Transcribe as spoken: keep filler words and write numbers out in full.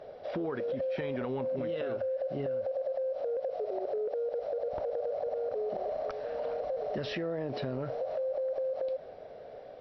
Ford, it keeps changing to one point two. Yeah, yeah. That's your antenna.